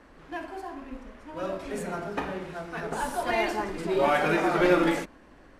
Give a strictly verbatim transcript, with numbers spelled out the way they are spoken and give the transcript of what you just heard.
No, of course I have a router. Well, listen, I don't know how... I've got my own... Right, I think there's a bit of a...